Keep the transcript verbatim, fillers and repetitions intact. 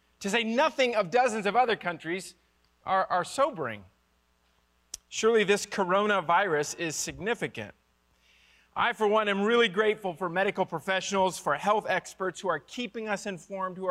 to say nothing of dozens of other countries, are, are sobering. Surely this coronavirus is significant. I, for one, am really grateful for medical professionals, for health experts who are keeping us informed, who are